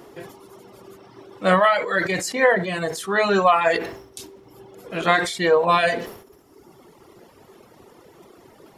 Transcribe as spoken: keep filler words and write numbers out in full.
Now right where it gets here again, it's really light. There's actually a light